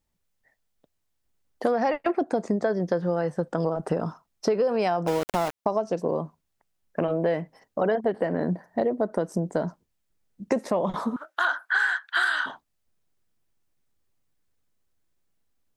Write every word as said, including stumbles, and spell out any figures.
저는 해리포터 진짜 진짜 좋아했었던 것 같아요. 지금이야 뭐 다 커 가지고 그런데 어렸을 때는 해리포터 진짜 그쵸.